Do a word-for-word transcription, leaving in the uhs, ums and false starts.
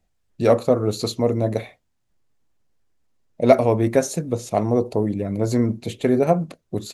دي اكتر استثمار ناجح. لا، هو بيكسب بس على المدى الطويل، يعني لازم تشتري ذهب